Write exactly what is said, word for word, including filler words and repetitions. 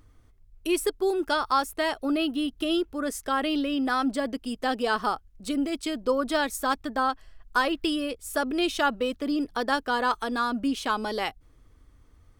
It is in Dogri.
इस भूमका आस्तै उ'नें गी केईं पुरस्कारें लेई नामजद्द कीता गेआ हा, जिं'दे च दो ज्हार सत्त दा आईटीए सभनें शा बेहतरीन अदाकारा अनाम बी शामल ऐ।